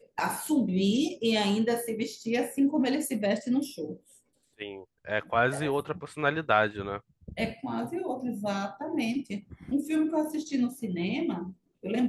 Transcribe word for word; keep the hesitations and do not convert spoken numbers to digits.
assumir e ainda se vestir assim como ele se veste no show. Sim, é quase outra personalidade, né? É quase outro, exatamente. Um filme que eu assisti no cinema, eu lembro